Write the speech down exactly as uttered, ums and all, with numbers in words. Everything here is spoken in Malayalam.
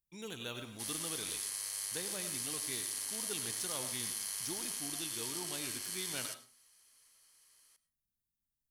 നിങ്ങളെല്ലാവരും മുതിർന്നവരല്ലേ, ദയവായി നിങ്ങളൊക്കെ കൂടുതൽ മെച്ചറാവുകയും ജോലി കൂടുതൽ ഗൗരവമായി എടുക്കുകയും വേണം.